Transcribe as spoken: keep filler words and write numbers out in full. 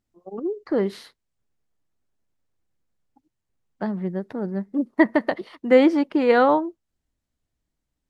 Muitos a vida toda. Desde que eu